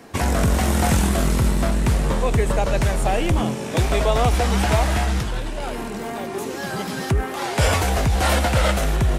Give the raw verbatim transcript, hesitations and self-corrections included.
Pô, que esse cara tá querendo sair, mano? Ele vem balançando os carros.